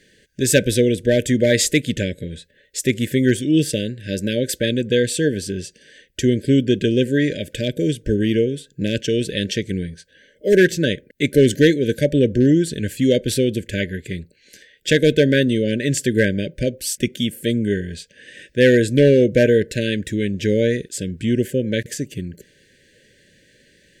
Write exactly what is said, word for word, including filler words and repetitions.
This episode is brought to you by Sticky Tacos. Sticky Fingers Ulsan has now expanded their services to include the delivery of tacos, burritos, nachos, and chicken wings. Order tonight. It goes great with a couple of brews and a few episodes of Tiger King. Check out their menu on Instagram at Pub Sticky Fingers. There is no better time to enjoy some beautiful Mexican